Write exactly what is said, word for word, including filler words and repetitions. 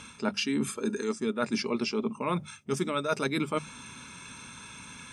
להקשיב, יופי לדעת לשאול את השאלות הנכונות, יופי גם לדעת להגיד לפעמים